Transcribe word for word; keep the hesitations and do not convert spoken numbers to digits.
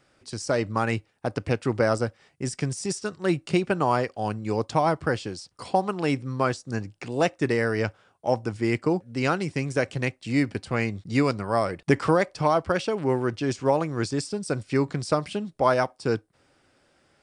to save money at the petrol bowser is consistently keep an eye on your tyre pressures. Commonly the most neglected area of the vehicle, the only things that connect you between you and the road. The correct tyre pressure will reduce rolling resistance and fuel consumption by up to